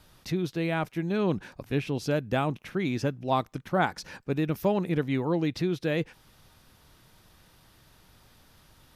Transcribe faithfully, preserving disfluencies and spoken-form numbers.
Tuesday afternoon. Officials said downed trees had blocked the tracks, but in a phone interview early Tuesday,